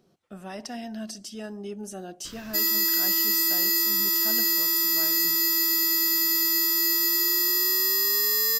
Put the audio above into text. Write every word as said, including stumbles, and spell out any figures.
Weiterhin hatte Tian neben seiner Tierhaltung reichlich Salz und Metalle vorzuweisen.